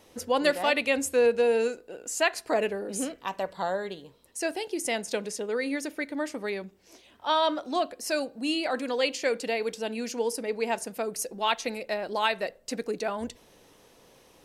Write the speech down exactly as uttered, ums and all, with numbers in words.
It's won their fight against the, the sex predators. Mm-hmm. At their party. So thank you, Sandstone Distillery. Here's a free commercial for you. Um, look, so we are doing a late show today, which is unusual. So maybe we have some folks watching uh, live that typically don't.